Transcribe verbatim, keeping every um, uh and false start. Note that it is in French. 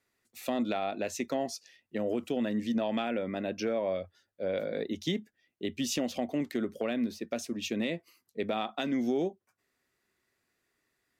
fin de la, la séquence et on retourne à une vie normale, manager, euh, euh, équipe. Et puis, si on se rend compte que le problème ne s'est pas solutionné, eh ben, à nouveau,